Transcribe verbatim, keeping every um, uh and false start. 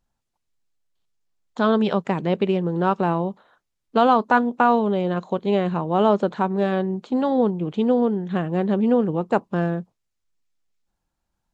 ถ้าเรามีโอกาสได้ไปเรียนเมืองนอกแล้วแล้วเราตั้งเป้าในอนาคตยังไงคะว่าเราจะทำงานที่นู่นอยู่ที่นู่นหางานทำที่นู่นหรือว่ากลับมา